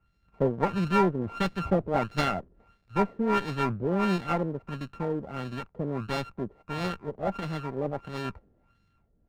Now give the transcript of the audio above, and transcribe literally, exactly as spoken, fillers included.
So what we do is we set this up like that. This here is a boring item that's going to be carried on the upcoming Bell Speak Store. It also has a level three